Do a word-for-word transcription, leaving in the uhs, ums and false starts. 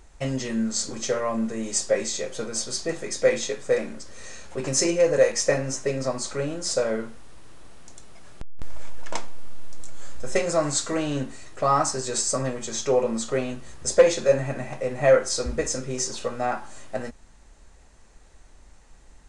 engines which are on the spaceship, so the specific spaceship things. We can see here that it extends things on screen, so the things on screen class is just something which is stored on the screen. The spaceship then inherits some bits and pieces from that, and then